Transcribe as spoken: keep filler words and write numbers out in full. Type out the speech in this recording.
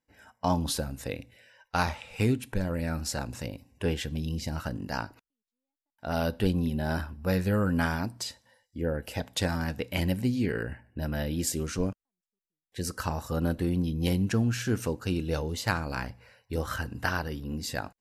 on something, a huge bearing on something 对什么影响很大。呃，对你呢 whether or not you're kept on at the end of the year， 那么意思就是说这次考核呢对于你年终是否可以留下来有很大的影响。